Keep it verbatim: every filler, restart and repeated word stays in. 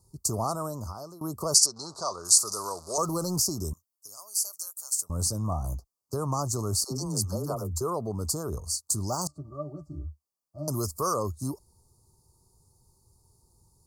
to honoring highly requested new colors for their award-winning seating. They always have their customers in mind. Their modular seating is made out of durable materials to last and grow with you. And with Burrow, you